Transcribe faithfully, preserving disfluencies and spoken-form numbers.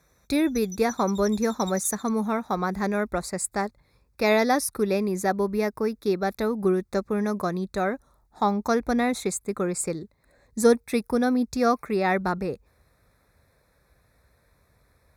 জ্যোতিৰ্বিদ্যা সম্বন্ধীয় সমস্যাসমূহৰ সমাধানৰ প্ৰচেষ্টাত কেৰালা স্কুলে নিজাববীয়াকৈ কেইবাটাও গুৰুত্বপূৰ্ণ গণিতৰ সংকল্পনাৰ সৃষ্টি কৰিছিল, য'ত ত্ৰিকোণমিতীয় ক্ৰিয়াৰ বাবে